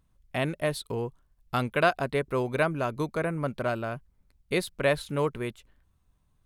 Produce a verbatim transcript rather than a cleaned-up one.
N S O ਅੰਕੜਾ ਅਤੇ programme ਲਾਗੂਕਰਨ ਮੰਤਰਾਲਾ, ਇਸ ਪ੍ਰੈਸ ਨੋਟ ਵਿੱਚ